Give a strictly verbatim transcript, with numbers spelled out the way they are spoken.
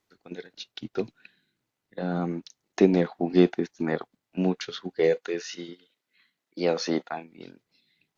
cuando era chiquito era mm, tener juguetes, tener muchos juguetes y, y así también.